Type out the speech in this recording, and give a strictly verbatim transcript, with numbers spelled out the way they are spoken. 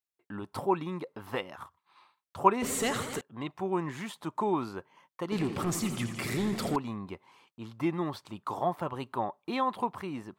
le trolling vert. Troller certes, mais pour une juste cause. Tel est le principe du green trolling. Il dénonce les grands fabricants et entreprises